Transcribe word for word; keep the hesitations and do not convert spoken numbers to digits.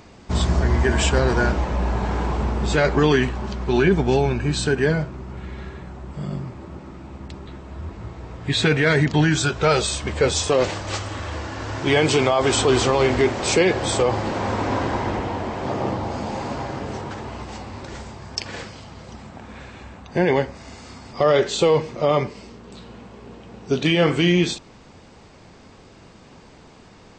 See if I can get a shot of that. Is that really believable? And he said, yeah. Um, he said, yeah, he believes it does, because uh, the engine obviously is really in good shape. So uh, anyway, all right. So um, the D M Vs.